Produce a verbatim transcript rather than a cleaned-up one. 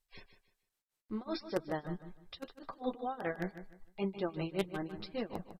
Most of them took the cold water and donated money too.